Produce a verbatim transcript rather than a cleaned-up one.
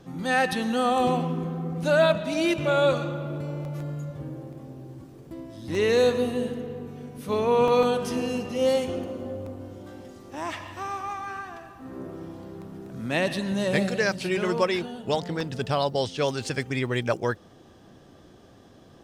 Imagine all the people living for today. Imagine that. And good afternoon, everybody. Welcome into the Town Hall Ball Show on the Civic Media Radio Network.